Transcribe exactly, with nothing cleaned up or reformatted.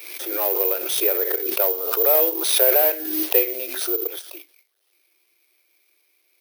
Nacional Valencià de Capital Natural seran tècnics de prestigi.